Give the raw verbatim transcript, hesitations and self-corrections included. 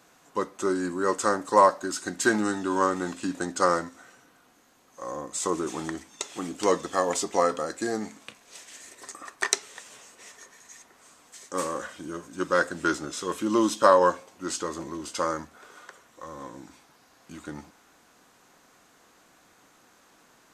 but the real-time clock is continuing to run and keeping time, uh, so that when you when you plug the power supply back in, uh, you're, you're back in business. So if you lose power, this doesn't lose time. Um, you can